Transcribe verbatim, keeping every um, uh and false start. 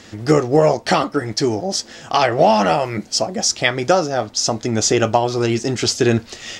Good world-conquering tools. I want them! So I guess Cammy does have something to say to Bowser that he's interested in.